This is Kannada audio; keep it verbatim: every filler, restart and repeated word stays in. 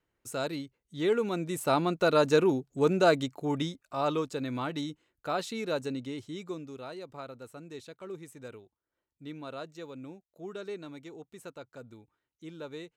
ಸಾರಿ ಏಳು ಮಂದಿ ಸಾಮಂತರಾಜರೂ ಒಂದಾಗಿ ಕೂಡಿ ಆಲೋಚನೆ ಮಾಡಿ ಕಾಶೀರಾಜನಿಗೆ ಹೀಗೊಂದು ರಾಯಭಾರದ ಸಂದೇಶ ಕಳುಹಿಸಿದರು, ನಿಮ್ಮ ರಾಜ್ಯವನ್ನು ಕೂಡಲೇ ನಮಗೆ ಒಪ್ಪಿಸತಕ್ಕದ್ದು, ಇಲ್ಲವೆ